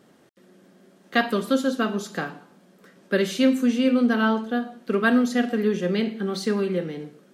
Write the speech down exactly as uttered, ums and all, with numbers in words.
Cap dels dos es va buscar. Pareixien fugir l'un de l'altre, trobant un cert alleujament en el seu aïllament.